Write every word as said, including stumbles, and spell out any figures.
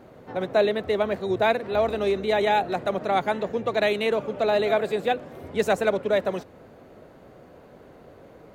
Lamentablemente vamos a ejecutar la orden, hoy en día ya la estamos trabajando junto a Carabineros, junto a la delegada presidencial, y esa es la postura de esta municipalidad.